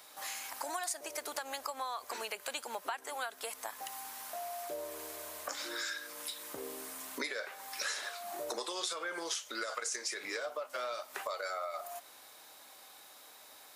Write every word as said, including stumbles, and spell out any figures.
¿Cómo lo sentiste tú también como, como director y como parte de una orquesta? Mira, como todos sabemos, la presencialidad para, para